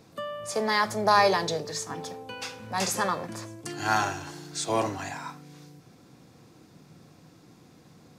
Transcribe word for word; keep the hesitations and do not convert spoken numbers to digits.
Senin hayatın daha eğlencelidir sanki. Bence sen anlat. Ha, sorma ya.